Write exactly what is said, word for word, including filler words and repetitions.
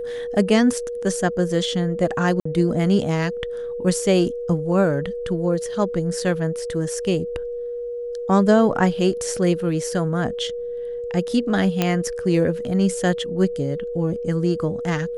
against the supposition that I would do any act or say a word towards helping servants to escape. Although I hate slavery so much, I keep my hands clear of any such wicked or illegal act.